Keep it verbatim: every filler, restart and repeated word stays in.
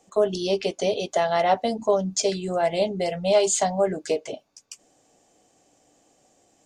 erantzungo liekete eta Garapen Kontseiluaren bermea izango lukete.